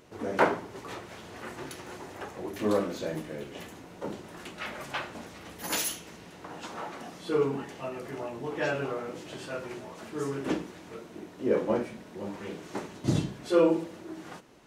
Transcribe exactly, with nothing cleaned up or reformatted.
Okay. We're on the same page. So, I don't know if you want to look at it or just have me walk through it. But yeah, why don't you, why don't you? So,